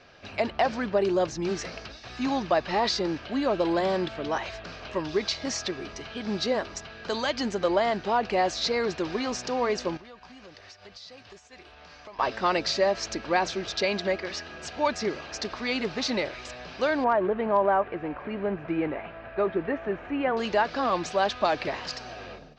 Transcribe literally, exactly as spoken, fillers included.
And everybody loves music. Fueled by passion, we are the land for life. From rich history to hidden gems, the Legends of the Land podcast shares the real stories from real Clevelanders that shape the city. From iconic chefs to grassroots changemakers, sports heroes to creative visionaries. Learn why living all out is in Cleveland's D N A. Go to this is C L E dot com slash podcast.